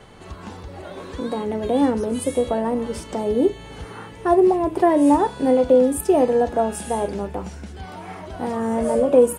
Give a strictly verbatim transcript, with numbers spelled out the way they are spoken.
ഇതാണ് ഇവിടെ ആംബിയൻസ് ഒക്കെ കൊള്ളാൻ എനിക്കിഷ്ടമായി. അത് മാത്രമല്ല നല്ല ടേസ്റ്റി ആയിട്ടുള്ള പ്രോസസ്ഡ് ആയിരുന്നു കേട്ടോ. നല്ല ടേസ്റ്റ്